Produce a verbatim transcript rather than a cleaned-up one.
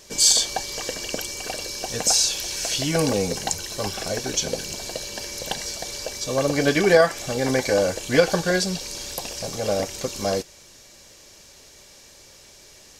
It's, it's fuming from hydrogen. So what I'm going to do there, I'm going to make a real comparison. I'm going to put my